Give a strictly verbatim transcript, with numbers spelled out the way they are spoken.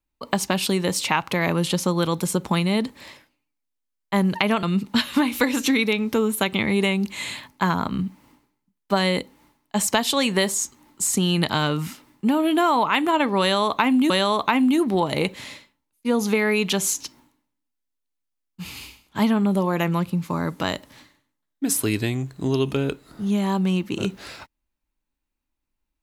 especially this chapter, I was just a little disappointed. And I don't know, my first reading to the second reading, um, but especially this scene of, no, no, no, I'm not a royal, I'm new royal, I'm new boy, feels very just, I don't know the word I'm looking for, but misleading a little bit. Yeah, maybe.